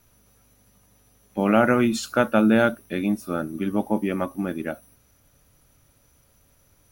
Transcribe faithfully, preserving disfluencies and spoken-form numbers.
Polaroiska taldeak egin zuen, Bilboko bi emakume dira.